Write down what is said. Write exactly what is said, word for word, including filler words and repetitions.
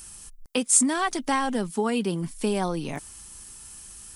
It's not about avoiding failure.